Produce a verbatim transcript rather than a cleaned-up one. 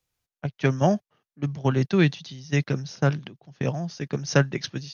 Actuellement, le Broletto est utilisé comme salle de conférence et comme salle d'exposition.